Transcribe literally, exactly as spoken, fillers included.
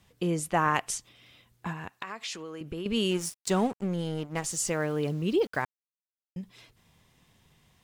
is that uh, actually babies don't need necessarily immediate gratification.